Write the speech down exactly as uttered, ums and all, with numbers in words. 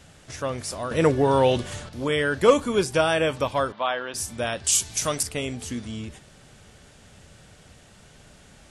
Trunks are in a world where Goku has died of the heart virus that Trunks came to the